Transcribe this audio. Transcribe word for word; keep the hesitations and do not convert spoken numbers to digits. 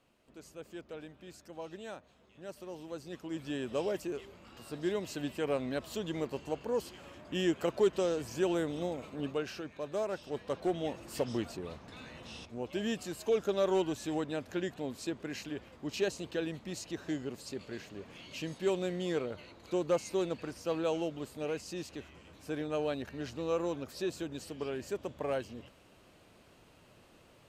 Эстафета Олимпийского огня, у меня сразу возникла идея, давайте соберемся ветеранами, обсудим этот вопрос и какой-то сделаем, ну, небольшой подарок вот такому событию. Вот, и видите, сколько народу сегодня откликнулось, все пришли, участники Олимпийских игр все пришли, чемпионы мира, кто достойно представлял область на российских соревнованиях, международных, все сегодня собрались, это праздник.